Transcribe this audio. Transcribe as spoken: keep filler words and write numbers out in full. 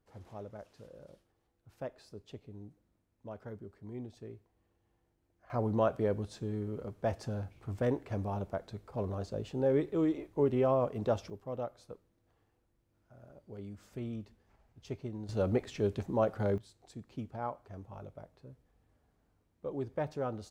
Campylobacter affects the chicken microbial community, how we might be able to uh, better prevent Campylobacter colonisation. There already are industrial products that, uh, where you feed the chickens a mixture of different microbes to keep out Campylobacter. But with better understanding